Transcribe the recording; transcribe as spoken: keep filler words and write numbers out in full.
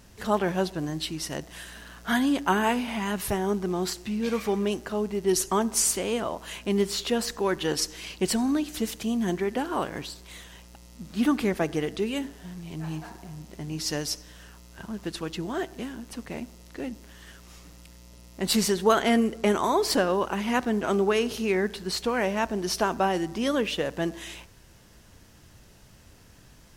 She called her husband and she said, honey, I have found the most beautiful mink coat. It is on sale, and it's just gorgeous. It's only fifteen hundred dollars. You don't care if I get it, do you? And he, and, and he says, well, if it's what you want, yeah, it's okay, good. And she says, well, and, and also, I happened, on the way here to the store, I happened to stop by the dealership, and